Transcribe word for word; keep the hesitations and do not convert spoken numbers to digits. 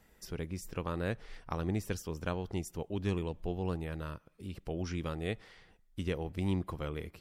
sú registrované, ale ministerstvo zdravotníctva udelilo povolenia na ich používanie. Ide o výnimkové lieky.